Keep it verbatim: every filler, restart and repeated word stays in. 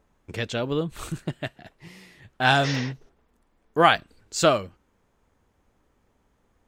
catch up with them. um, right. So,